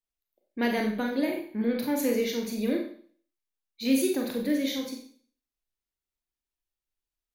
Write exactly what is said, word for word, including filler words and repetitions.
Madame Pinglet, montrant ses échantillons. J'hésite entre deux échantillons.